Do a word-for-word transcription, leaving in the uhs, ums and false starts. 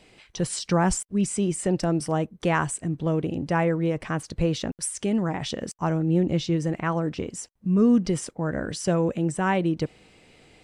To stress, we see symptoms like gas and bloating, diarrhea, constipation, skin rashes, autoimmune issues, and allergies. Mood disorders, so anxiety, depression,